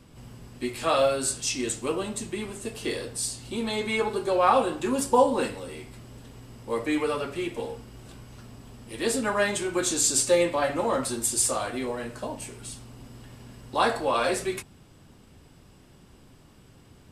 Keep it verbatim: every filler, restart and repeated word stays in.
because she is willing to be with the kids. He may be able to go out and do his bowling league or be with other people. It is an arrangement which is sustained by norms in society or in cultures. Likewise, because